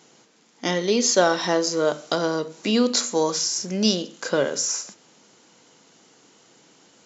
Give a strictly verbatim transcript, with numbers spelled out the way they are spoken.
And Lisa has a, a beautiful sneakers.